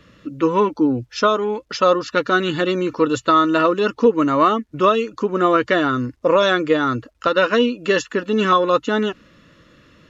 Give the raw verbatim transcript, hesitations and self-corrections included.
دهۆک و شار و شاروشکەکانی هەرێمی کوردستان لە هەولێر کۆبوونەوە دوای کۆبوونەوەکەیان ڕایان گەیاند قەدەغەی گەشتکردنی هاوڵاتیانی